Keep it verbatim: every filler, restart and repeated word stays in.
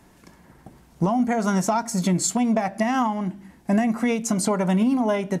Lone pairs on this oxygen swing back down and then create some sort of an enolate that